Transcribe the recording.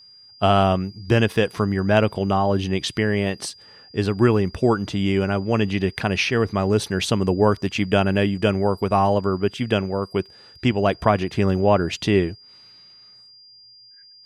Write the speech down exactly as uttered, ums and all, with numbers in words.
um, benefit from your medical knowledge and experience is a really important to you. And I wanted you to kind of share with my listeners some of the work that you've done. I know you've done work with Oliver, but you've done work with people like Project Healing Waters too.